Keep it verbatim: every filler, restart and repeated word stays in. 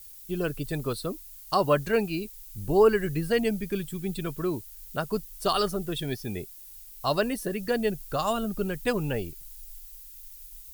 Modular kitchen కోసం ఆ వడ్రంగి బోలెడు డిజైన్ ఎంపికలు చూపించినప్పుడు నాకు చాలా సంతోషమేసింది. అవన్నీ సరిగ్గా నేను కావాలనుకున్నట్టే ఉన్నాయి.